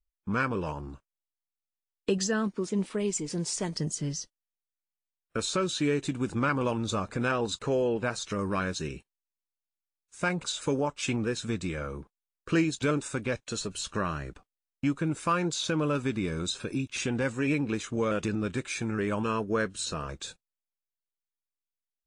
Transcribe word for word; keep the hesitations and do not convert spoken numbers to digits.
Mamelon. Examples in phrases and sentences. Associated with mamelons are canals called astrorhizii. Thanks for watching this video. Please don't forget to subscribe. You can find similar videos for each and every English word in the dictionary on our website.